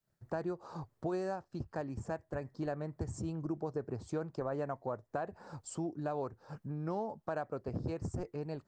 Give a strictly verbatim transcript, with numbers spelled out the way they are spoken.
parlamentario pueda fiscalizar tranquilamente sin grupos de presión que vayan a coartar su labor, no para protegerse en el